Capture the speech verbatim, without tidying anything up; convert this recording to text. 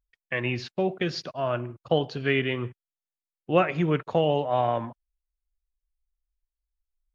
and he's focused on cultivating what he would call um,